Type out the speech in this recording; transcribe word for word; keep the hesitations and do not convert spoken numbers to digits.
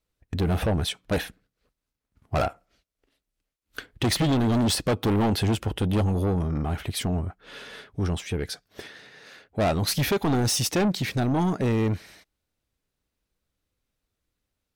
et de l'information. Bref. Voilà. Je t'explique dans les grandes lignes, je sais pas te le vendre, c'est juste pour te dire en gros euh, ma réflexion, euh, où j'en suis avec ça. Voilà, donc ce qui fait qu'on a un système qui finalement est